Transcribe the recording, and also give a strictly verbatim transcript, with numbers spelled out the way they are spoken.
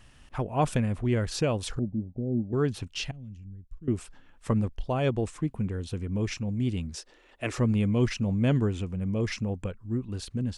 How often have we ourselves heard these very words of challenge and reproof from the pliable frequenters of emotional meetings and from the emotional members of an emotional but rootless ministry?